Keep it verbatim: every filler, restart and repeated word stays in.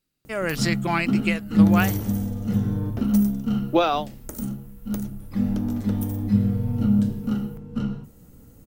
Or is it going to get in the way? Well,